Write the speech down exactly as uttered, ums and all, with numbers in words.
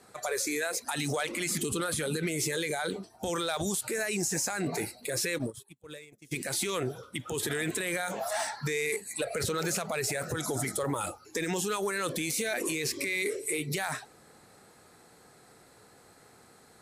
Aparecidas, al igual que el Instituto Nacional de Medicina Legal, por la búsqueda incesante que hacemos y por la identificación y posterior entrega de las personas desaparecidas por el conflicto armado. Tenemos una buena noticia y es que eh, ya